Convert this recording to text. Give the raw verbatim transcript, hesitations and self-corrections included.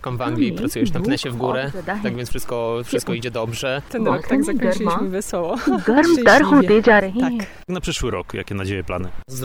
W Anglii pracujesz na pnę się w górę, tak więc wszystko, wszystko idzie dobrze. Ten rok tak zakończyliśmy wesoło. Tak. Na przyszły rok, jakie nadzieje, plany?